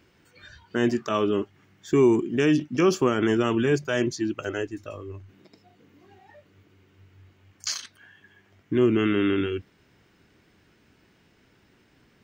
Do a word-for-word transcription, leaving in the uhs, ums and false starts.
ninety thousand. So let's just for an example, let's times this by ninety thousand. No, no, no, no, no.